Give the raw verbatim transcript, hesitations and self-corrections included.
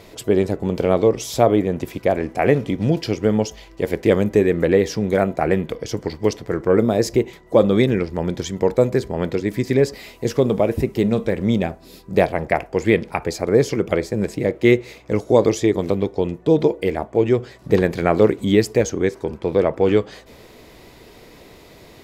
experiencia como entrenador, sabe identificar el talento y muchos vemos que efectivamente Dembélé es un gran talento, eso por supuesto, pero el problema es que cuando vienen los momentos importantes, momentos difíciles, es cuando parece que no termina de arrancar. Pues bien, a pesar de eso, Le Parisien decía que el jugador sigue contando con todo el apoyo del entrenador y este a su vez con todo el apoyo